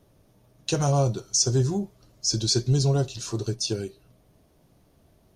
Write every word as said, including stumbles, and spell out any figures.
Camarades, savez-vous, c'est de cette maison-là qu'il faudrait tirer.